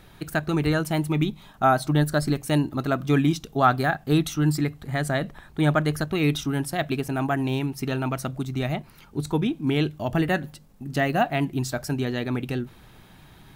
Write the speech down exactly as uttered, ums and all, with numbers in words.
देख सकते हो मटेरियल साइंस में भी स्टूडेंट्स का सिलेक्शन मतलब जो लिस्ट वो आ गया, एट स्टूडेंट सिलेक्ट है शायद, तो यहाँ पर देख सकते हो एट स्टूडेंट्स है, application number, name, serial number सब कुछ दिया है। उसको भी मेल ऑफर लेटर जाएगा एंड इंस्ट्रक्शन दिया जाएगा मेडिकल